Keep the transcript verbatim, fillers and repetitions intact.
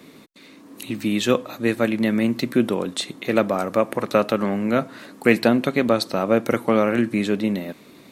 Il viso aveva lineamenti più dolci e la barba, portata lunga, quel tanto che bastava per colorare il viso di nero.